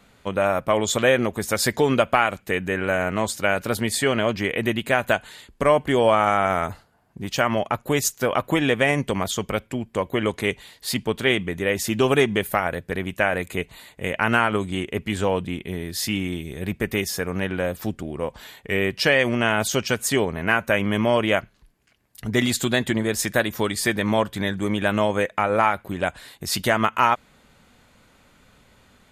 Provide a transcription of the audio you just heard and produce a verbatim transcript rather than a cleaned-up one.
Da Paolo Salerno, questa seconda parte della nostra trasmissione oggi è dedicata proprio a, diciamo, a questo, a quell'evento, ma soprattutto a quello che si potrebbe, direi si dovrebbe fare per evitare che eh, analoghi episodi eh, si ripetessero nel futuro. Eh, c'è un'associazione nata in memoria degli studenti universitari fuori sede morti nel duemilanove all'Aquila e si chiama A